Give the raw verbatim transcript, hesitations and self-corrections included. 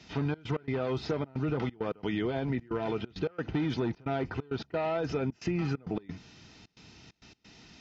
From News Radio seven hundred W R W and meteorologist Eric Beasley, tonight clear skies unseasonably